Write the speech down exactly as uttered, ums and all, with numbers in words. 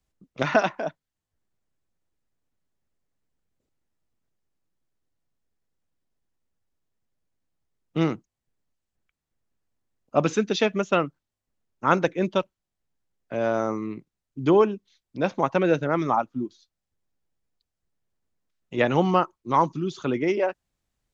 امم. اه بس انت شايف مثلا عندك انتر، آم، دول ناس معتمده تماما على الفلوس. يعني هم معاهم فلوس خليجيه.